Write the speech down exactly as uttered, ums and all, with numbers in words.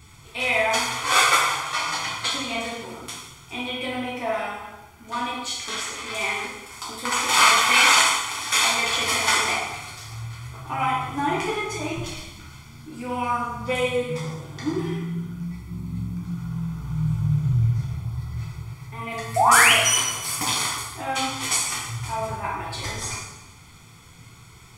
air to the end of the balloon. And you're going to make a one inch twist at the end. You twist it like this, and you're shaking it there. Alright, now you're going to take your red balloon and then fly it um, however that much is.